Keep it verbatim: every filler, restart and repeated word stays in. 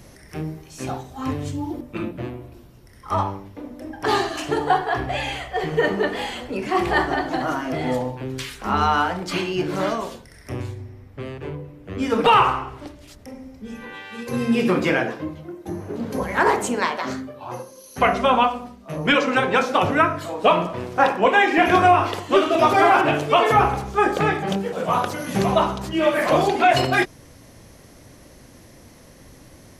小花猪。哦。你看。爱我看气候。你怎么？爸！你你你怎么进来的？我让他进来的。啊，爸，吃饭吗？ 没有收山，你要洗澡是不是？走，哎，我带你去，不要干了，走走走，干啥去？走，哎哎，啊，这是什么？你要干啥？哎哎。